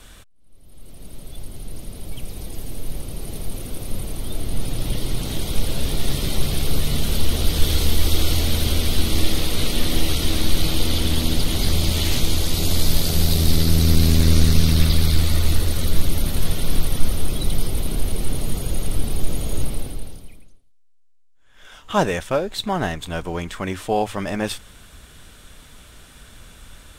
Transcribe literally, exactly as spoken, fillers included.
Hi there folks, my name's Nova Wing twenty-four from M S